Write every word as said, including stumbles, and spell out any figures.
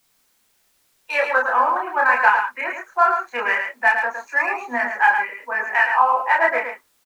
It was only when I got this close to it that the strangeness of it was at all evident.